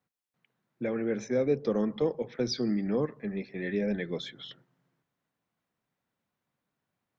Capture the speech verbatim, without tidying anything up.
La Universidad de Toronto ofrece un minor en Ingeniería de Negocios.